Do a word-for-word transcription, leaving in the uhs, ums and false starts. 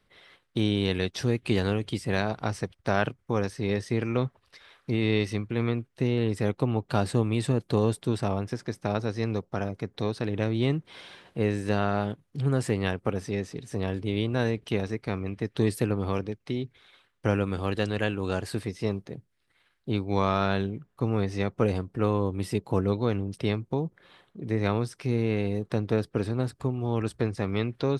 Y el hecho de que ya no lo quisiera aceptar, por así decirlo, y simplemente hiciera como caso omiso de todos tus avances que estabas haciendo para que todo saliera bien, es da una señal, por así decir, señal divina de que básicamente tuviste lo mejor de ti, pero a lo mejor ya no era el lugar suficiente. Igual, como decía, por ejemplo, mi psicólogo en un tiempo, digamos que tanto las personas como los pensamientos